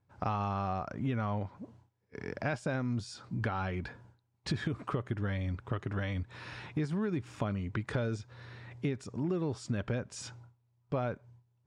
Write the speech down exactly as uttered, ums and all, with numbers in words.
uh, you know, S M's guide to Crooked Rain, Crooked Rain is really funny because it's little snippets, but